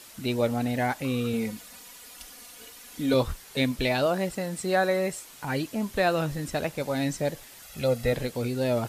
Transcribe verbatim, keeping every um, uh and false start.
De igual manera, eh, los empleados esenciales, hay empleados esenciales que pueden ser los de recogido de